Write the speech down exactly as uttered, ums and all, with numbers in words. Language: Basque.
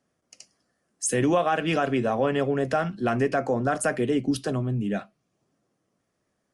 Zerua garbi-garbi dagoen egunetan landetako hondartzak ere ikusten omen dira.